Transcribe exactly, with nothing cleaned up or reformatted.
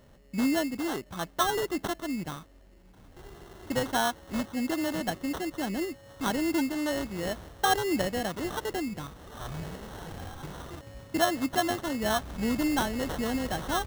민원들이 다 빨리 도착합니다. 그래서 이 공정러를 맡은 챔피언은 다른 공정러에 비해 빠른 레벨업을 하게 됩니다. 그런 이점을 살려 모든 라인을 지원을 가서